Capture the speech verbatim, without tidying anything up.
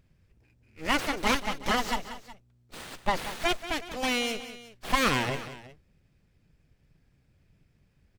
This indictment doesn't specifically say